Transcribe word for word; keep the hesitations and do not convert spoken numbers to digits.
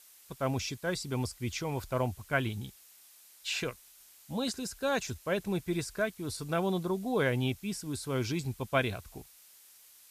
потому считаю себя москвичом во втором поколении. Черт, мысли скачут, поэтому и перескакиваю с одного на другое, а не описываю свою жизнь по порядку.